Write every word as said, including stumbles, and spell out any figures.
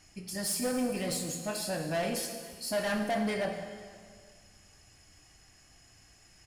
Fixació d'ingressos per serveis seran també de